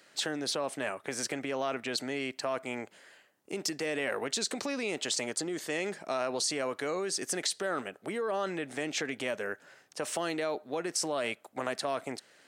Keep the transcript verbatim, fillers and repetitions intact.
turn this off now, because it's going to be a lot of just me talking into dead air, which is completely interesting. It's a new thing. Uh, we'll see how it goes. It's an experiment. We are on an adventure together to find out what it's like when I talk in